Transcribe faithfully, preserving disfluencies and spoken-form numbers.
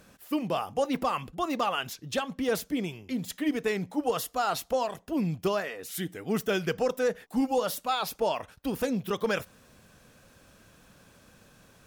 Zumba, body pump, body balance, jumpy spinning. Inscríbete en cubo spa sport punto es. Si te gusta el deporte, Cubo Spa Sport, tu centro comercial.